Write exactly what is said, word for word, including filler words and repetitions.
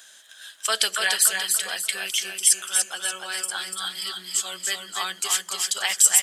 Photographs meant to accurately describe otherwise unknown, hidden, forbidden, or difficult to access